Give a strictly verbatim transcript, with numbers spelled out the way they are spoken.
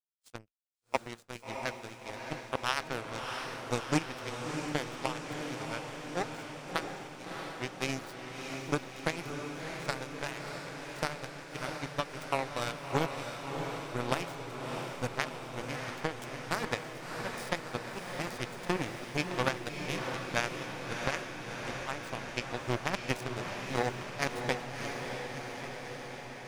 And obviously you have the uh, imprimatur of the leadership of the church life, you know, with these little trainers, so that, so that, you know, you've got this whole uh, working relation that happens within the church. You know that. That sends a big message to people around the community that the value that you place on people who have disabilities or have special needs.